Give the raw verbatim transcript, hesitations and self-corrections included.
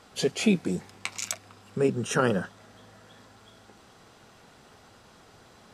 It's a cheapie, made in China.